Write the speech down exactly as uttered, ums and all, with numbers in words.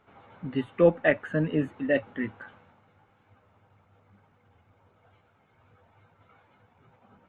The stop action is electric.